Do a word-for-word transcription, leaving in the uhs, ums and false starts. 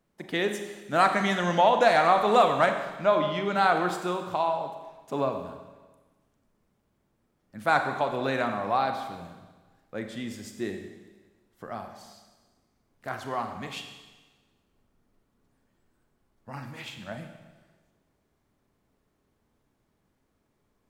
The kids, they're not going to be in the room all day. I don't have to love them, right? No, you and I, we're still called to love them. In fact, we're called to lay down our lives for them, like Jesus did for us. Guys, we're on a mission. We're on a mission, right?